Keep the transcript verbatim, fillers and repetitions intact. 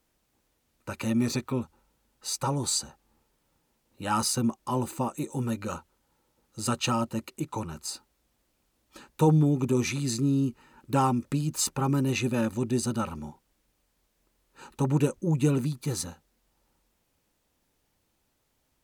Také mi řekl, stalo se. Já jsem alfa i omega, začátek i konec. Tomu, kdo žízní, dám pít z pramene živé vody zadarmo. To bude úděl vítěze.